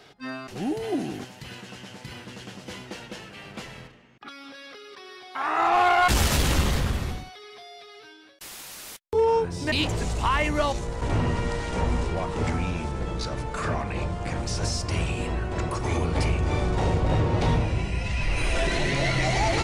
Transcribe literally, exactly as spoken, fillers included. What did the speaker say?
Ooh. Ah! Eat the pyro. What dreams of chronic and sustained cruelty?